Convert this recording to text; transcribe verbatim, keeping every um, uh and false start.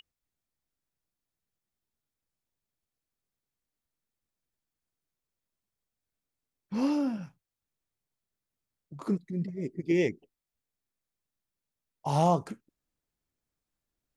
근- 근데 그게 아, 그,